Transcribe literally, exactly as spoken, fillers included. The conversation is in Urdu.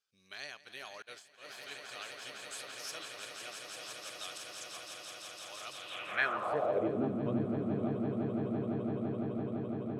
میں اپنے آرڈرز پر فلپکارٹ کی مسلسل غلطیاں برداشت کر چکا ہوں اور اب میں ان سے خریدنا بند